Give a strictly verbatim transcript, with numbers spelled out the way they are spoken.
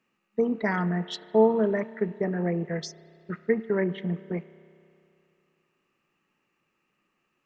They damaged all electric generators, refrigeration equipment.